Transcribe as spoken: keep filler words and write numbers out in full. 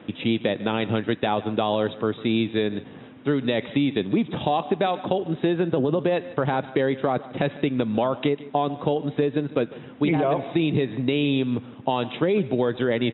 cheap at nine hundred thousand dollars per season through next season. We've talked about Colton Sissons a little bit, perhaps Barry Trotz testing the market on Colton Sissons, but we you haven't know. seen his name on trade boards or anything.